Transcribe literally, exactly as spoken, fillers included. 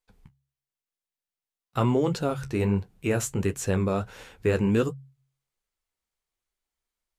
Am Montag, den ersten Dezember, werden Mir